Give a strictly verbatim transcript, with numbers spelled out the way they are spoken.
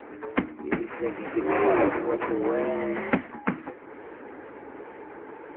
You think you can walk away?